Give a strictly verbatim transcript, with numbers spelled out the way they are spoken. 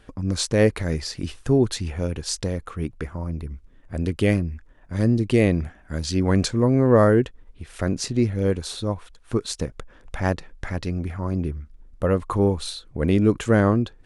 On the staircase he thought he heard a stair creak behind him, and again and again as he went along the road he fancied he heard a soft footstep pad padding behind him. But of course when he looked round